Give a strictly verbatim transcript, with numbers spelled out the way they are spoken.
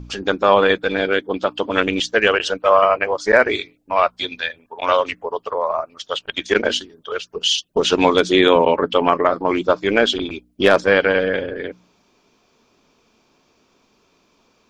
Hemos intentado de tener contacto con el Ministerio, haber intentado negociar y no atienden por un lado ni por otro a nuestras peticiones, y entonces pues pues hemos decidido retomar las movilizaciones y, y hacer... Eh,